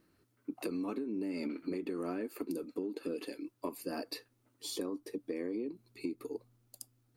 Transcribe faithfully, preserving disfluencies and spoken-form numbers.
The modern name may derive from the bull totem of that Celtiberian people.